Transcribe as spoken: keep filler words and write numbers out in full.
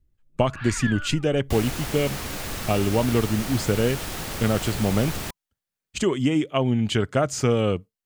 pact de sinucidere politică al oamenilor din U S R în acest moment. Știu, ei au încercat să